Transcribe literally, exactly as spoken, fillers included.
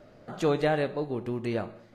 ကြော်ကြတဲ့ပုဂ္ဂိုလ်တူတယောက်